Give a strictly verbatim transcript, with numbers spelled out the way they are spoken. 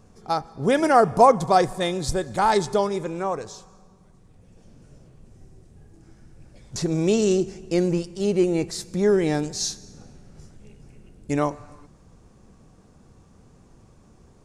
Uh, women are bugged by things that guys don't even notice. To me, in the eating experience, you know,